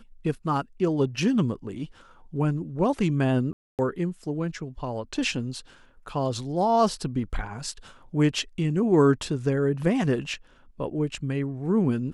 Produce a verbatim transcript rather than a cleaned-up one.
if not illegitimately, when wealthy men or influential politicians cause laws to be passed which inure to their advantage, but which may ruin